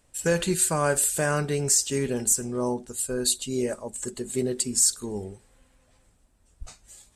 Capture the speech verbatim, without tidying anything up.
Thirty-five founding students enrolled the first year of the Divinity School.